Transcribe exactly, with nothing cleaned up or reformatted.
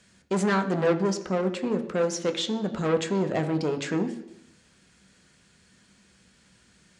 Is not the noblest poetry of prose fiction the poetry of everyday truth?